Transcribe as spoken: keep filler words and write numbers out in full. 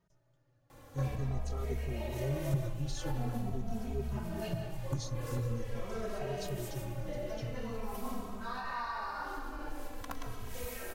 per penetrare con lei nell'abisso dell'amore di Dio per lui e sentirne tutta la forza rigeneratrice.